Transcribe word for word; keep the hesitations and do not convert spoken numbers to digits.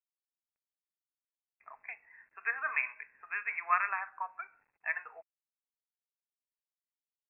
Okay, so this is the main way. So this is the U R L I have copied, and in the